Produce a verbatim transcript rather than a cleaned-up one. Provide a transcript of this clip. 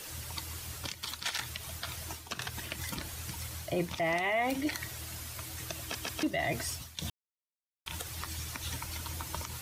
a bag, two bags